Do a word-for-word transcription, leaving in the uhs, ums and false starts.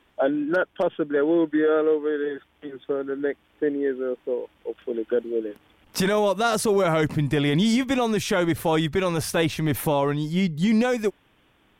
And not possibly, I will be all over the screens for the next ten years or so, hopefully, God willing. Do you know what? That's what we're hoping, Dillian. You, you've been on the show before, you've been on the station before, and you, you know that